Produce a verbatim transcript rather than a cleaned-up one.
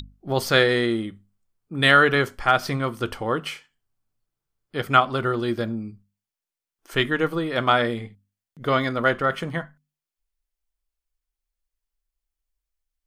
we'll say, narrative passing of the torch. If not literally, then figuratively. Am I going in the right direction here?